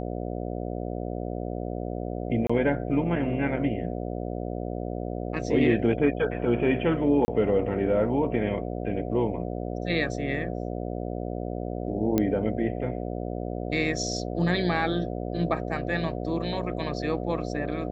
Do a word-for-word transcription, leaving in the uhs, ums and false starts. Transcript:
y no verás pluma en un ala mía. Así Oye, es. te hubiese dicho, te hubiese dicho el búho, pero en realidad el búho tiene, tiene pluma. Sí, así es. Uy, dame pista. Es un animal bastante nocturno, reconocido por ser